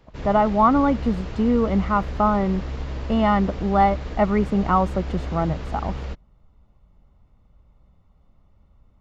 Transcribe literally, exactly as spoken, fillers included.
that I want to like just do and have fun and let everything else like just run itself.